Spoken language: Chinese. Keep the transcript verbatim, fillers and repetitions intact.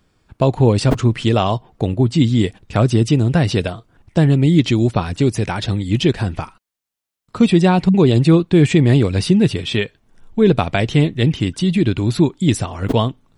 包括消除疲劳、巩固记忆、调节机能代谢等，但人们一直无法就此达成一致看法。科学家通过研究对睡眠有了新的解释，为了把白天人体积聚的毒素一扫而光，